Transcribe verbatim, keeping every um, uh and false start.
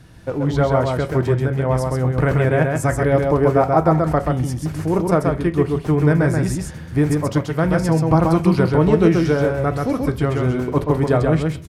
ujrzała światło dzienne, miała swoją premierę. Za grę odpowiada Adam Kwapiński, twórca wielkiego hitu Nemesis, więc oczekiwania są bardzo duże, bo nie dość, że na twórcę ciąży odpowiedzialność,